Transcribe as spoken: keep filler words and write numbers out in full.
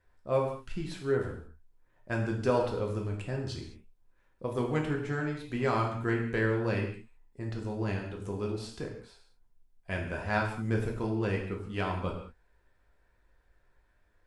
of Peace River and the delta of the Mackenzie, of the winter journeys beyond Great Bear Lake into the land of the Little Sticks, and the half-mythical lake of Yamba.